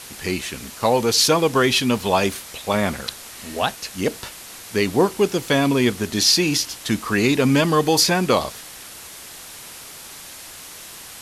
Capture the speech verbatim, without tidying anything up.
called a Celebration of Life Planner. What? Yep. They work with the family of the deceased to create a memorable send-off.